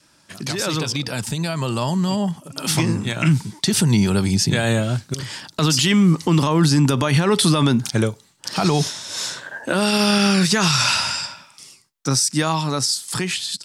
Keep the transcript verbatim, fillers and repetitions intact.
Gab's also, nicht das Lied I Think I'm Alone Now von ja. Tiffany oder wie hieß sie? Ja, ja. Gut. Also Jim und Raoul sind dabei. Hallo zusammen. Hallo. Hallo. Äh, ja, das Jahr, das frisch